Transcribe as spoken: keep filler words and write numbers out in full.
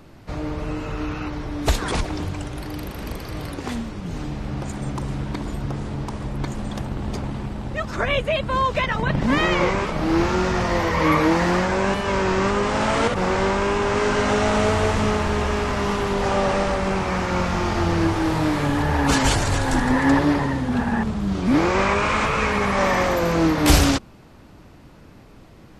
You crazy fool! Get away from me!